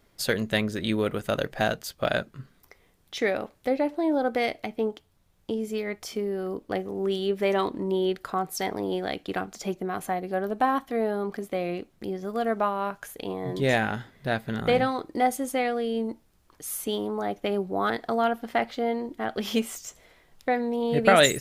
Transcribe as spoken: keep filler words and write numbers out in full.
certain things that you would with other pets, but... True. They're definitely a little bit, I think, easier to, like, leave. They don't need constantly, like, you don't have to take them outside to go to the bathroom because they use a litter box, and... Yeah, definitely. They don't necessarily seem like they want a lot of affection, at least from me. They These... probably